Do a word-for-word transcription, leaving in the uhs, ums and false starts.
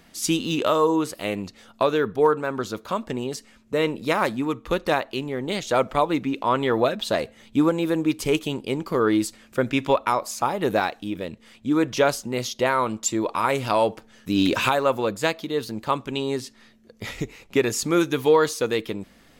C E Os and other board members of companies, then yeah, you would put that in your niche. That would probably be on your website. You wouldn't even be taking inquiries from people outside of that even. You would just niche down to, I help the high-level executives and companies get a smooth divorce so they can